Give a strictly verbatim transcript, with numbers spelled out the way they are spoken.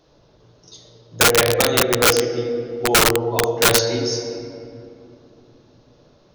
The Temple University Board of Trustees